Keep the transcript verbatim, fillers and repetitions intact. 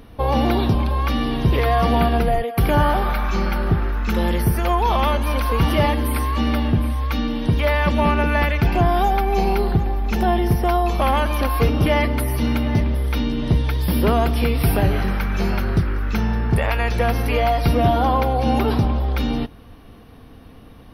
Yeah, I wanna let it go, but it's so hard to forget. Yeah, I wanna let it go, but it's so hard to forget. So I keep fighting down a dusty ass road.